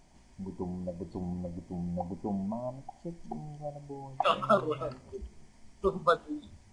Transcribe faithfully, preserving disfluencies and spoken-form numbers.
Gutom na gutom na gutom na gutom. Mga nakusip, mga nabuhay. Tumbad